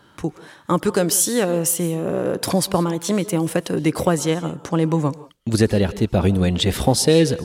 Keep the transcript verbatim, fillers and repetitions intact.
peau. Un peu comme si euh, ces euh, transports maritimes étaient en fait euh, des croisières pour les bovins. Vous êtes alerté par une O N G française.